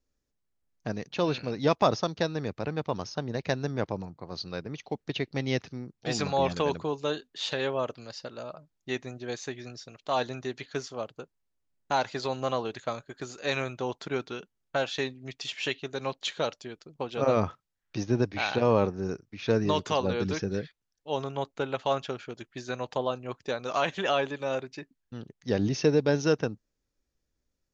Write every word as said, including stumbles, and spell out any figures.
Hani çalışma Hmm. yaparsam kendim yaparım, yapamazsam yine kendim yapamam kafasındaydım. Hiç kopya çekme niyetim Bizim olmadı yani benim. ortaokulda şey vardı mesela. Yedinci ve sekizinci sınıfta Aylin diye bir kız vardı. Herkes ondan alıyordu kanka. Kız en önde oturuyordu. Her şey müthiş bir şekilde not çıkartıyordu hocadan. Ah, bizde de Ha, Büşra vardı. Büşra diye bir not kız vardı alıyorduk. lisede. Onun notlarıyla falan çalışıyorduk. Bizde not alan yoktu yani. Aile, ailen harici. Hı. Ya lisede ben zaten